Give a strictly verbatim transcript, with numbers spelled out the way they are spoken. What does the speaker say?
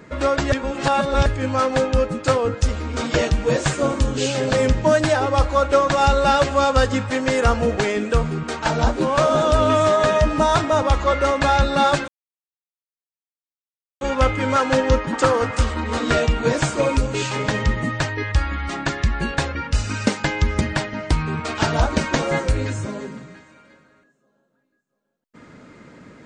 Mponya abakodo balavu abagipimira mu bwendo. Mama abakodo balavu bapima mu butoti. Yegwe solution. I love you for a reason.